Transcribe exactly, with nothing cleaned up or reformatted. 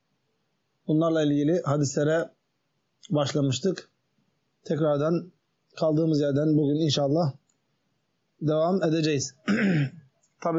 Bunlarla ilgili hadislere başlamıştık. Tekrardan kaldığımız yerden bugün inşallah devam edeceğiz. Tabii